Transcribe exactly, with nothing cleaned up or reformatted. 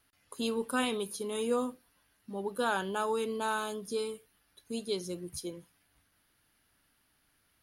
kwibuka imikino yo mubwana we na njye twigeze gukina